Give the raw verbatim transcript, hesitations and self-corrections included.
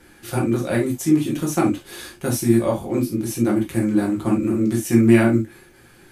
fanden das eigentlich ziemlich interessant, dass sie auch uns ein bisschen damit kennenlernen konnten und ein bisschen mehr